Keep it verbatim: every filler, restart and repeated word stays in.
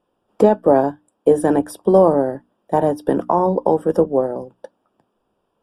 Deborah is an explorer that has been all over the world.